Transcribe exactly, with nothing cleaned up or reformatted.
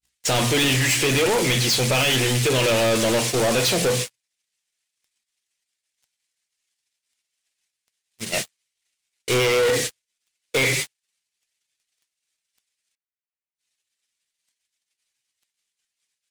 C'est un peu les juges fédéraux, mais qui sont pareil limités dans leur, dans leur pouvoir d'action, quoi. Et, et